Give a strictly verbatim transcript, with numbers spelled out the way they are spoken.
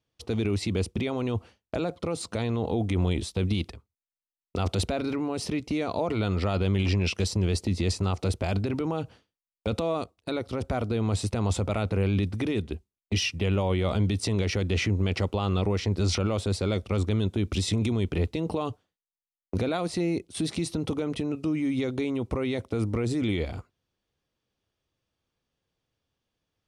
vyriausybės priemonių elektros kainų augimui stabdyti. Naftos perdirbimo srityje Orlen žada milžiniškas investicijas į naftos perdirbimą, be to elektros perdavimo sistemos operatorė Litgrid išdėliojo ambicingą šio dešimtmečio planą ruošiantis žaliosios elektros gamintojų prisijungimui prie tinklo. Galiausiai suskystintų gamtinių dujų jėgainių projektas Brazilijoje